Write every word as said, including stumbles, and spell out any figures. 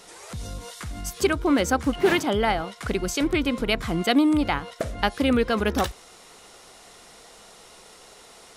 스티로폼에서 부표를 잘라요. 그리고 심플 딤플의 반점입니다. 아크릴 물감으로 덮